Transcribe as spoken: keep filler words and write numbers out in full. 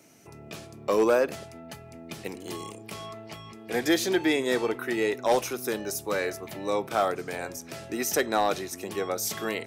OLED, and E-Ink. In addition to being able to create ultra-thin displays with low power demands, these technologies can give us screen